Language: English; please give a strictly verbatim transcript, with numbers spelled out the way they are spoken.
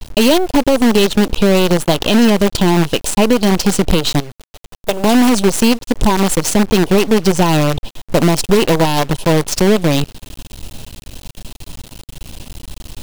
A young couple's engagement period is like any other time of excited anticipation. When one has received the promise of something greatly desired, but must wait a while before its delivery.